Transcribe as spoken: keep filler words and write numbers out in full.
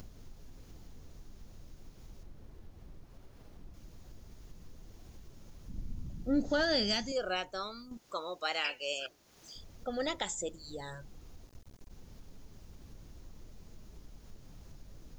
Un juego de gato y ratón como para que... como una cacería.